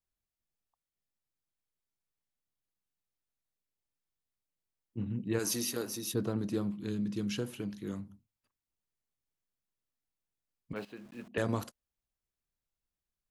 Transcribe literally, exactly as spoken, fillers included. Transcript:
Mhm. Ja, sie ist ja, sie ist ja dann mit ihrem, äh, mit ihrem Chef fremdgegangen. Weißt du, der macht,